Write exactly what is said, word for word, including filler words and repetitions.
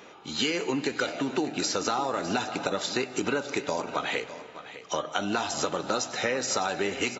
ये उनके करतूतों की सजा और अल्लाह की तरफ से इबरत के तौर पर है, और अल्लाह जबरदस्त है साहिब हिकमत।